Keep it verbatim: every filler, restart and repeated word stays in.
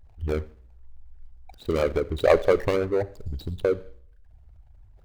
Okay. So now I've got this outside triangle and this inside.